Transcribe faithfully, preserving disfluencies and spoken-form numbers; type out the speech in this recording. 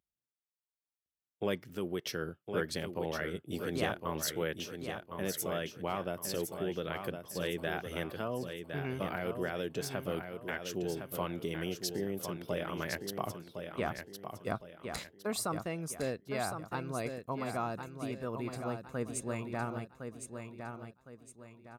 like The Witcher, for like example, Witcher, right? You can example, get on right? Switch, you can yeah. get on and it's Switch, like, wow, that's so cool like, that I could wow, play so that cool handheld. Play that mm-hmm. But I would rather just have an actual fun gaming experience and play on my Xbox. Yeah, yeah, yeah. There's some things that, yeah, I'm like, oh my god, the ability to like play this laying down, like play this laying down, like play this laying down.